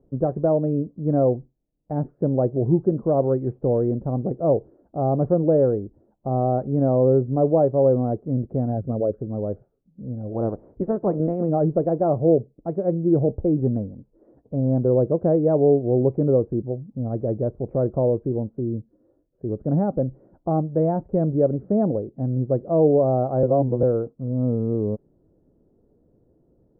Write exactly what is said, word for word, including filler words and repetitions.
Doctor Bellamy, you know, asks him, like, well, who can corroborate your story? And Tom's like, oh, uh, my friend Larry. Uh, you know, there's my wife. Oh, wait, I can't ask my wife because my wife, you know, whatever. He starts, like, naming all. He's like, I got a whole, I can, I can give you a whole page of names. And they're like, okay, yeah, we'll we'll look into those people. You know, I, I guess we'll try to call those people and see see what's going to happen. Um, they ask him, do you have any family? And he's like, oh, uh, I have all their. Uh,